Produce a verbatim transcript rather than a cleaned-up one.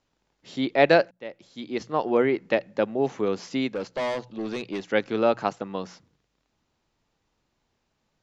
He added that he is not worried that the move will see the store losing its regular customers